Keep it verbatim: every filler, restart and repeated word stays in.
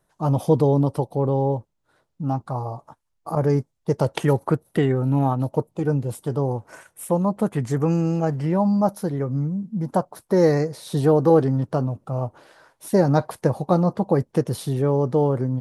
あの歩道のところ、なんか歩いてた記憶っていうのは残ってるんですけど、その時自分が祇園祭を見見たくて四条通りにいたのか、せやなくて他のとこ行ってて四条通りに